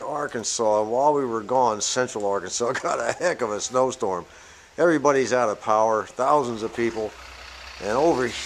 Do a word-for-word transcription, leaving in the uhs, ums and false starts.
Arkansas, while we were gone, Central Arkansas got a heck of a snowstorm. Everybody's out of power, thousands of people, and over